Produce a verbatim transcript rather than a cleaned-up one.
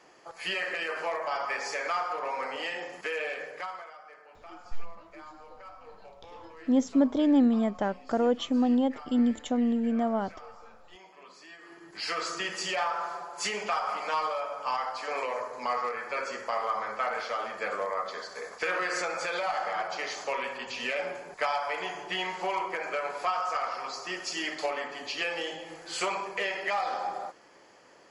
Fie că e vorba de Senatul României, de Camera Deputaților, de Avocatul Poporului... Не смотри на меня так. Короче, Монет и ни в чем не виноват. Inclusiv justiția, ținta finală a acțiunilor majorității parlamentare și a liderilor acesteia. Trebuie să înțeleagă acești politicieni că a venit timpul când în fața justiției politicienii sunt egali.